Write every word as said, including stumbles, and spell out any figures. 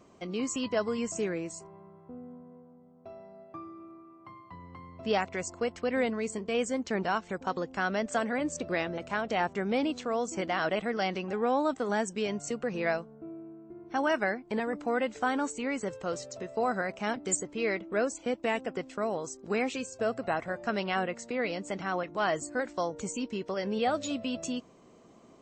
a new C W series. The actress quit Twitter in recent days and turned off her public comments on her Instagram account after many trolls hit out at her landing the role of the lesbian superhero. However, in a reported final series of posts before her account disappeared, Rose hit back at the trolls, where she spoke about her coming out experience and how it was hurtful to see people in the L G B T